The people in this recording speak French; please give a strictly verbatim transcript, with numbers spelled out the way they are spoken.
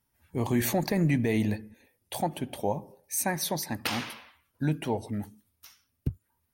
Rue Fontaine du Bayle, trente-trois, cinq cent cinquante Le Tourne